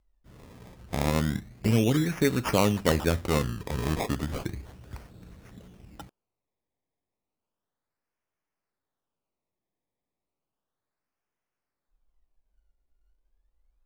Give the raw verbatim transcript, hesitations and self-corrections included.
Um, you know, what are your favorite songs by Decca on, on O C D C?